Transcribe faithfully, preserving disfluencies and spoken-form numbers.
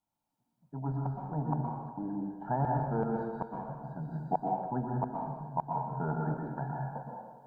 It was appointed to transverse and complete perfect round.